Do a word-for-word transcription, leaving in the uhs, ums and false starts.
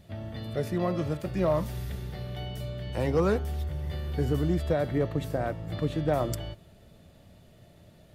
First thing you want to do is lift up the arm, angle it. There's a release tab here, push tab. Push it down.